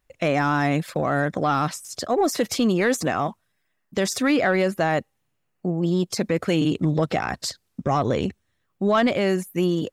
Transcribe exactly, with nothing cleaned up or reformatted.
A I for the last almost fifteen years now. There's three areas that we typically look at broadly. One is the